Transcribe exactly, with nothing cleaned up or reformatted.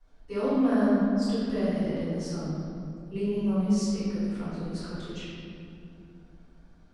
The old man stood bareheaded in the sun, leaning on his stick at the front of his cottage.